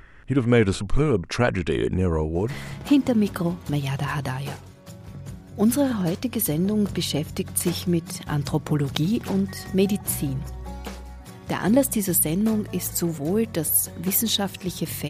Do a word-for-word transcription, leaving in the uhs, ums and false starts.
He'd have made a superb tragedy, Nero would. Hinter Mikro Meyada Hadaya. Unsere heutige Sendung beschäftigt sich mit Anthropologie und Medizin. Der Anlass dieser Sendung ist sowohl das wissenschaftliche Feld